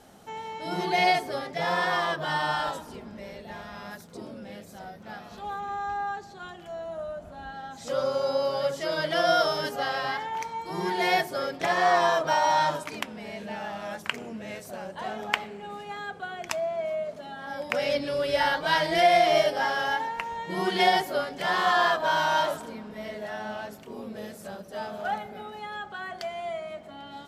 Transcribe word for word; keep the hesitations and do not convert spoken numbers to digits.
Tous les soldats marchent, tu mélanges tous mes soldats. Chocholosa, tous les soldats marchent, tu mélanges tous mes soldats. Wenuya balega, tous les soldats marchent, tu mélanges tous mes soldats.